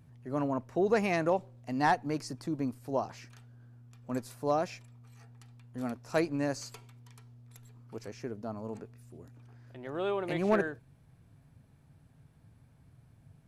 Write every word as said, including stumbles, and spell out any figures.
You're going to want to pull the handle, and that makes the tubing flush. When it's flush, you're going to tighten this, which I should have done a little bit before. And you really want to make sure